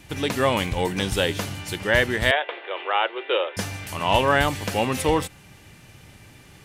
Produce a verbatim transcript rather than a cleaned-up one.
rapidly growing organization. So grab your hat and come ride with us on All Around Performance Horse